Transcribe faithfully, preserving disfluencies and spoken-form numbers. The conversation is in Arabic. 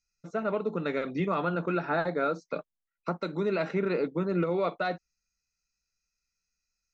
بس احنا برضو كنا جامدين وعملنا كل حاجه يا اسطى. حتى الجون الاخير، الجون اللي هو بتاع